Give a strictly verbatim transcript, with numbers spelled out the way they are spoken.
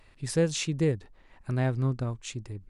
He says she did, and I have no doubt she did.